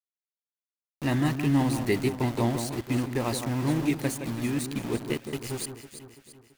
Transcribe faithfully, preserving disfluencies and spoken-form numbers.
La maintenance des dépendances est une opération longue et fastidieuse qui doit être exhaustive.